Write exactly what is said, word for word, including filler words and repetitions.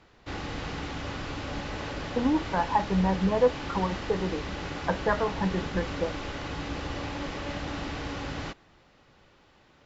The Nitra has a magnetic coercivity of several hundred per stick.